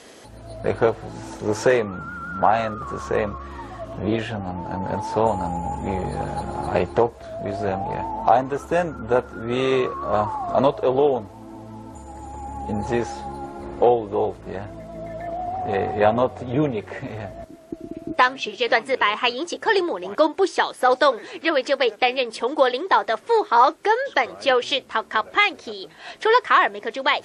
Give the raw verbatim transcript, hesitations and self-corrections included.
They have the same mind, the same vision, and, and, and so on. And we, uh, I talked with them. Yeah, I understand that we uh, are not alone in this old world. Yeah, yeah, we are not unique. Yeah. 当时这段自白还引起克里姆林宫不小骚动，认为这位担任穷国领导的富豪根本就是 Tokapaki。除了卡尔梅克之外，